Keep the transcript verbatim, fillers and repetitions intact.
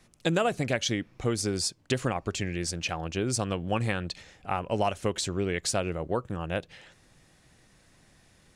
And that, I think, actually poses different opportunities and challenges. On the one hand, um, a lot of folks are really excited about working on it.